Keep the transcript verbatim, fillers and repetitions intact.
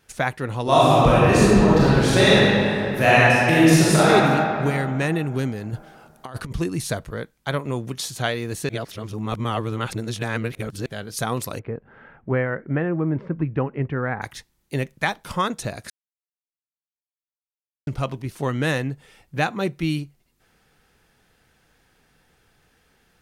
factor in halal. But it is important to understand that in a society where men and women are completely separate, I don't know which society this is, that it sounds like it, where men and women simply don't interact. In a, that context, in public before men, that might be